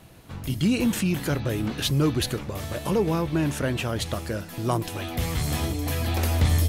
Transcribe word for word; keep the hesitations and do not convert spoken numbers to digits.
Die D M vier karbyn is nou beskikbaar by alle Wildman franchise takke landwyd.